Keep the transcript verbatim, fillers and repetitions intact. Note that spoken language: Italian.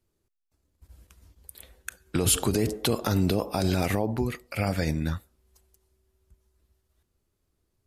Lo scudetto andò alla Robur Ravenna.